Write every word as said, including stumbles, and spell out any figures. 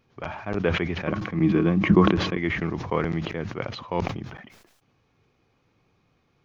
و هر دفعه که ترقه می‌زدن جفت سگشون رو پاره می‌کرد و از خواب می‌پرید.